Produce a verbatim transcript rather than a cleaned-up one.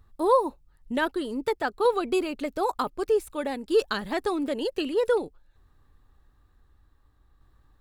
ఓ! నాకు ఇంత తక్కువ వడ్డీ రేట్లతో అప్పు తీసుకోడానికి అర్హత ఉందని తెలియదు.